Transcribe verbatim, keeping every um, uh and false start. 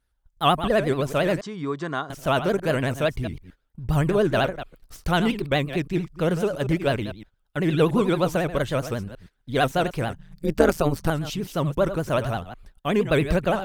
आपल्या व्यवसायाची योजना सादर करण्यासाठी भांडवलदार, स्थानिक बँकेतील कर्ज अधिकारी आणि लघु व्यवसाय प्रशासन यासारख्या इतर संस्थांशी संपर्क साधा आणि बैठका